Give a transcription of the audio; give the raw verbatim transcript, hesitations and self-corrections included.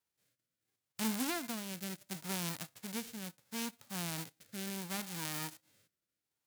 And we are going against the grain of traditional pre-planned training regimens